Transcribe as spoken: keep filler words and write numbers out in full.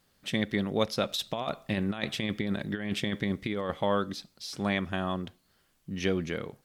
champion What's Up Spot, and night champion Grand Champion P R Hargs Slamhound Jojo.